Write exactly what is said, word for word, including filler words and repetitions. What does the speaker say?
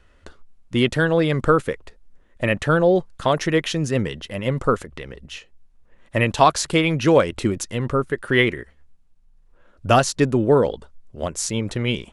The eternally imperfect, an eternal contradictions image and imperfect image, an intoxicating joy to its imperfect creator. Thus did the world once seem to me.